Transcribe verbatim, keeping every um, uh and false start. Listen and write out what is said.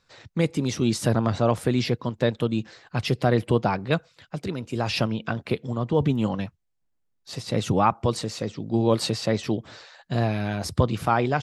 mettimi su Instagram, sarò felice e contento di accettare il tuo tag, altrimenti lasciami anche una tua opinione. Se sei su Apple, se sei su Google, se sei su eh, Spotify, lascia